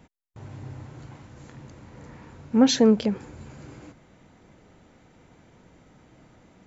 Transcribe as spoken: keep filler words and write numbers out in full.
машинки